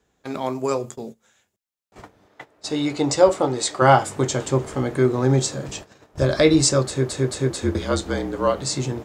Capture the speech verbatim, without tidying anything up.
and on Whirlpool. So you can tell from this graph, which I took from a Google image search, that A D C L two two two two has been the right decision.